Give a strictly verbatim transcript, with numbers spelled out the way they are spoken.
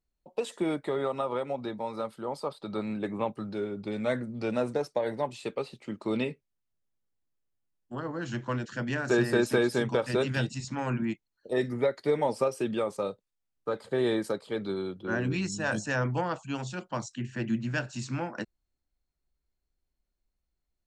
N'empêche que qu'il y en a vraiment des bons influenceurs. Je te donne l'exemple de, de, Na- de Nasdaq, par exemple. Je sais pas si tu le connais. Ouais, ouais, je le connais très bien. C'est C'est c'est- c'est- c'est c'est une côté personne qui... divertissement, lui. Exactement, ça, c'est bien. Ça, ça crée, ça crée de, Ben, de, lui, c'est un, du... c'est un bon influenceur parce qu'il fait du divertissement